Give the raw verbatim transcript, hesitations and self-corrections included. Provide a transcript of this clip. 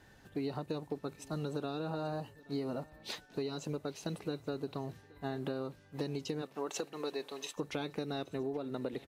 तो यहाँ पे आपको पाकिस्तान नज़र आ रहा है, ये वाला। तो यहाँ से मैं पाकिस्तान सेलेक्ट कर देता हूँ एंड देन नीचे मैं अपना व्हाट्सएप नंबर देता हूँ, जिसको ट्रैक करना है अपने वो वाला नंबर लिख